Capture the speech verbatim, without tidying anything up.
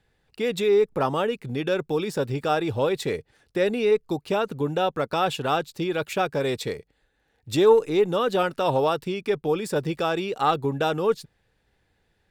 કે જે એક પ્રામાણિક નીડર પોલીસ અધિકારી હોય છે તેની એક કુખ્યાત ગુંડા પ્રકાશ રાજથી રક્ષા કરે છે, જેઓ એ ન જાણતા હોવાથી કે પોલીસ અધિકારી આ ગુંડાનો જ